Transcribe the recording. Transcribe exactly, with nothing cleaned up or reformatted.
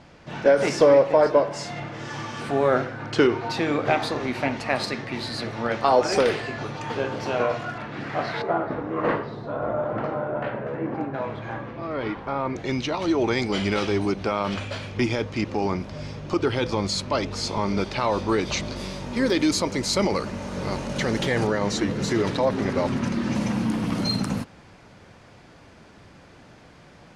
That's uh, five bucks. For two. Two absolutely fantastic pieces of rib. I'll say. That uh, eighteen dollars. All right. Um, in jolly old England, you know, they would um, behead people and put their heads on spikes on the Tower Bridge. Here they do something similar. I'll turn the camera around so you can see what I'm talking about.